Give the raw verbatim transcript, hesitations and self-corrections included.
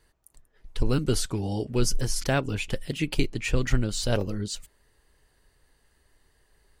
Talimba School was established to educate the children of settlers.